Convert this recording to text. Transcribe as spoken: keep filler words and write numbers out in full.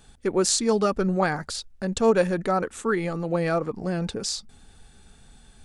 It was sealed up in wax, and Toda had got it free on the way out of Atlantis.